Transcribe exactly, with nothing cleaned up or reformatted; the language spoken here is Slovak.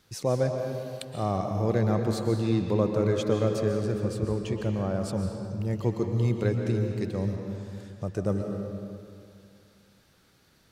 Bratislave a hore na poschodí bola tá reštaurácia Jozefa Surovčíka, no a ja som niekoľko dní predtým, keď on ma teda